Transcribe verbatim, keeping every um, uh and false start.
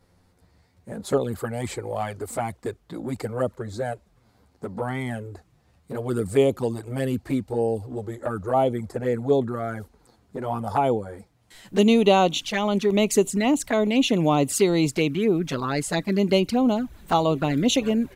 And certainly for Nationwide, the fact that we can represent the brand, you know, with a vehicle that many people will be are driving today and will drive, you know, on the highway. The new Dodge Challenger makes its NASCAR Nationwide Series debut July second in Daytona, followed by Michigan